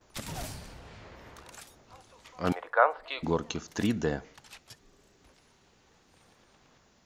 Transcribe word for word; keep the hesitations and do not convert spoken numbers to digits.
Американские горки в три дэ.